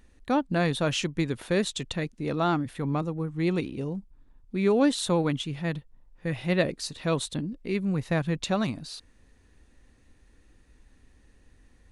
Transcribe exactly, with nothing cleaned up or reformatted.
God knows I should be the first to take the alarm if your mother were really ill. We always saw when she had her headaches at Helston, even without her telling us.